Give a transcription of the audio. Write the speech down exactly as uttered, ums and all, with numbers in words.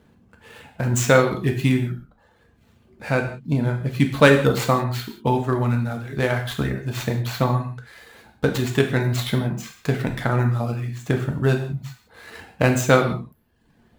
And so if you had, you know, if you played those songs over one another, they actually are the same song, but just different instruments, different counter melodies, different rhythms. And so